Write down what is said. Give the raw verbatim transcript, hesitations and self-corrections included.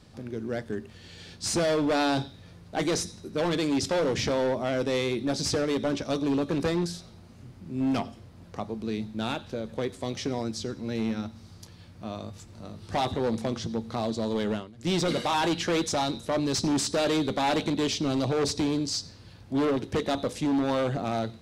and good record. So uh, I guess the only thing these photos show, are they necessarily a bunch of ugly looking things? No, probably not. Uh, quite functional and certainly uh, uh, uh, profitable and functional cows all the way around. These are the body traits on, from this new study, the body condition on the Holsteins. We were able to pick up a few more uh,